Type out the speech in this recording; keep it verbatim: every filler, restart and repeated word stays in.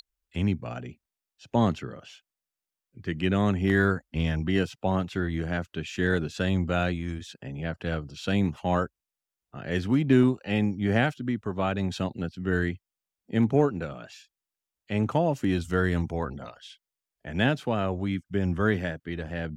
anybody sponsor us. To get on here and be a sponsor, you have to share the same values and you have to have the same heart uh, as we do. And you have to be providing something that's very important to us. And coffee is very important to us. And that's why we've been very happy to have